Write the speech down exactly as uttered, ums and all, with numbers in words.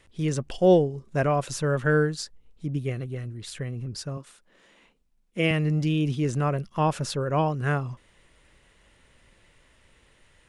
He is a Pole, that officer of hers, he began again, restraining himself. And indeed, he is not an officer at all now.